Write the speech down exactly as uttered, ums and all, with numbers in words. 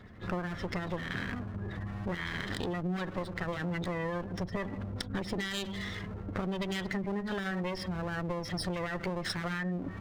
fotográfica de la, las muertes que había a mi alrededor. Entonces, al final, cuando tenía las canciones hablaban de eso, hablaban de esa soledad que dejaban